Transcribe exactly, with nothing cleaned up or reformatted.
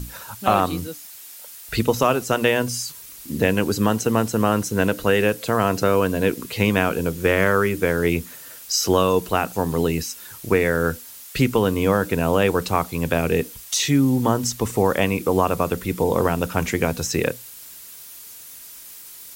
Oh, um, Jesus. People saw it at Sundance. Then it was months and months and months, and then it played at Toronto, and then it came out in a very, very slow platform release where people in New York and L A were talking about it two months before any a lot of other people around the country got to see it.